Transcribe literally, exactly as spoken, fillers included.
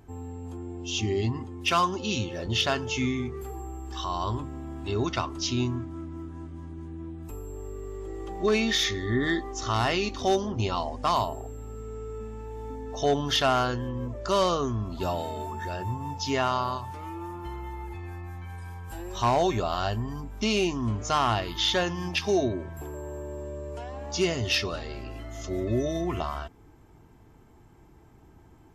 寻张异人山居，唐·刘长卿。微时才通鸟道，空山更有人家。桃源定在深处，涧水浮来。